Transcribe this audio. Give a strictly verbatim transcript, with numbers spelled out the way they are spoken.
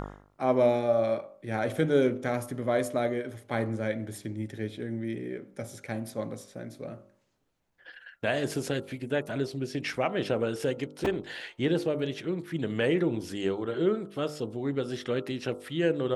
Aber ja, ich finde, da ist die Beweislage auf beiden Seiten ein bisschen niedrig. Irgendwie, dass es keins war und dass es eins war. Ja, es ist halt, wie gesagt, alles ein bisschen schwammig, aber es ergibt Sinn. Jedes Mal, wenn ich irgendwie eine Meldung sehe oder irgendwas, worüber sich Leute echauffieren oder